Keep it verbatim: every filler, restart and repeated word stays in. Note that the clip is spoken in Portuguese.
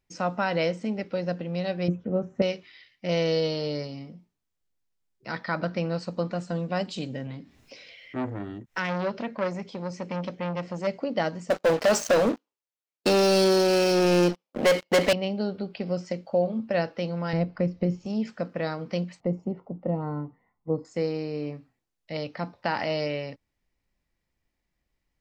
só aparecem depois da primeira vez que você é, acaba tendo a sua plantação invadida, né? Uhum. Aí outra coisa que você tem que aprender a fazer é cuidar dessa plantação. E de- dependendo do que você compra, tem uma época específica para um tempo específico para você é, captar, é,